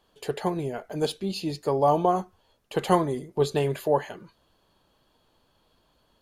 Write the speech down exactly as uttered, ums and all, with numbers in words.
Tertonia, and the species "Galloma tertoni" was named for him.